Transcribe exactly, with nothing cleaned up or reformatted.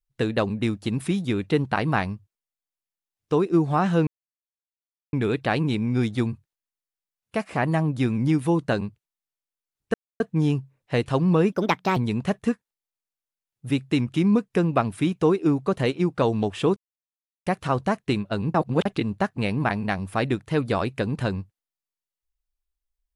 tự động điều chỉnh phí dựa trên tải mạng. Tối ưu hóa hơn nữa trải nghiệm người dùng. Các khả năng dường như vô tận. Tất nhiên, hệ thống mới cũng đặt ra những thách thức. Việc tìm kiếm mức cân bằng phí tối ưu có thể yêu cầu một số các thao tác tiềm ẩn trong quá trình tắc nghẽn mạng nặng phải được theo dõi cẩn thận.